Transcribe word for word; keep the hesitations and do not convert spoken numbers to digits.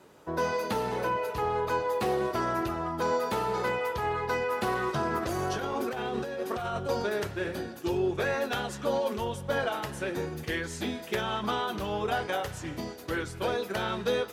C'è un grande prato verde dove nascono speranze che si chiamano ragazzi. Questo è il grande